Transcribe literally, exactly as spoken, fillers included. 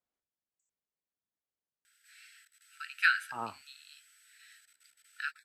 fuori casa, Ah, quindi